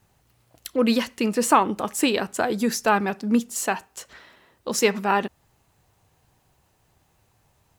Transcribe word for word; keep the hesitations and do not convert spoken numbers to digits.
Och det är jätteintressant att se att så här, just det här med att mitt sätt att se på världen